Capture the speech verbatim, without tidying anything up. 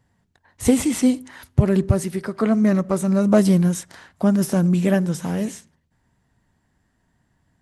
Sí, sí, sí. Por el Pacífico colombiano pasan las ballenas cuando están migrando, ¿sabes?